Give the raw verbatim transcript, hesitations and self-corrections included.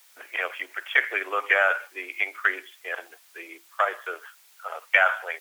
you know, if you particularly look at the increase in the price of uh, gasoline